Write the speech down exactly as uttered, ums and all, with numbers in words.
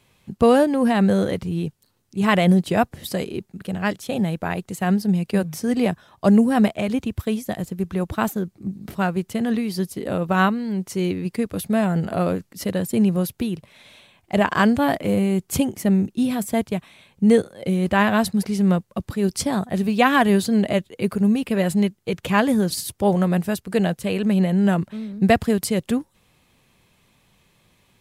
både nu her med, at I, I har et andet job, så I, generelt tjener I bare ikke det samme, som I har gjort mm. tidligere. Og nu her med alle de priser, altså vi bliver presset fra, vi tænder lyset til, og varmen, til vi køber smøren og sætter os ind i vores bil. Er der andre øh, ting, som I har sat jer ned, øh, dig Rasmus, ligesom at, at prioritere? Altså jeg har det jo sådan, at økonomi kan være sådan et, et kærlighedssprog, når man først begynder at tale med hinanden om, mm. hvad prioriterer du?